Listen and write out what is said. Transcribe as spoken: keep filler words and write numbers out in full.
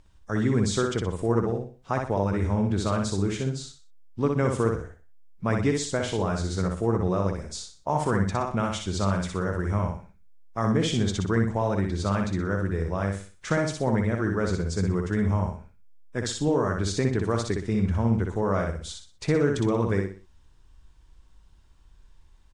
Are you in search of affordable, high-quality home design solutions? Look no further. My Gift specializes in affordable elegance, offering top-notch designs for every home. Our mission is to bring quality design to your everyday life, transforming every residence into a dream home. Explore our distinctive rustic-themed home decor items, tailored to elevate